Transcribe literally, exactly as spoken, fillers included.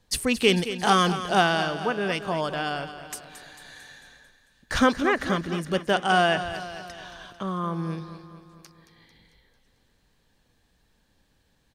freaking, um, uh, what are they called? Uh, com- not companies, but the, uh, um,